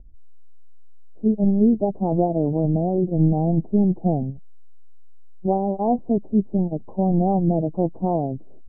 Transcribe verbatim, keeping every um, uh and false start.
He and Rebecca Rutter were married in nineteen ten. While also teaching at Cornell Medical College,